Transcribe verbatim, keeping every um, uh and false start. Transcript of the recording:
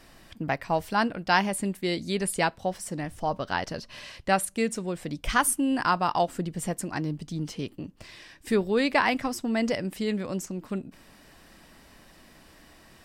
bei Kaufland und daher sind wir jedes Jahr professionell vorbereitet. Das gilt sowohl für die Kassen, aber auch für die Besetzung an den Bedientheken. Für ruhige Einkaufsmomente empfehlen wir unseren Kunden